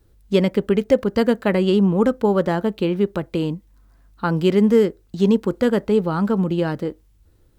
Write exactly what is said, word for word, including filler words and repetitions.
எனக்குப் பிடித்த புத்தகக் கடையை மூடப் போவதாகக் கேள்விப்பட்டேன். அங்கிருந்து இனி புத்தகத்தை வாங்க முடியாது.